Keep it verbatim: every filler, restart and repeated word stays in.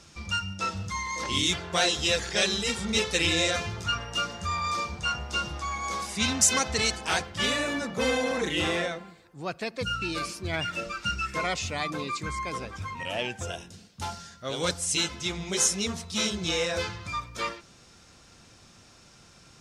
И поехали в метре фильм смотреть о кенгуре. Вот эта песня хороша, нечего сказать. Нравится? Вот сидим мы с ним в кине,